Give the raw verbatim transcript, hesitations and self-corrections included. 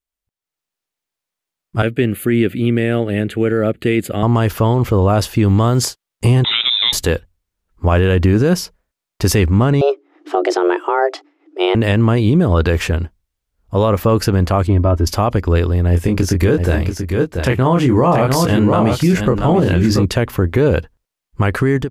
I've been free of email and Twitter updates on my phone for the last few months and missed it. Why did I do this? To save money, focus on my art, and end my email addiction. A lot of folks have been talking about this topic lately, and I think it's a good thing. It's a good thing. Technology rocks, Technology and rocks, I'm a huge proponent of using tech for good. My career